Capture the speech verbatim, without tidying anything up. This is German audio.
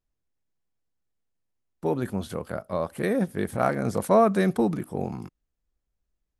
Publikumsjoker. Okay, wir fragen sofort dem Publikum.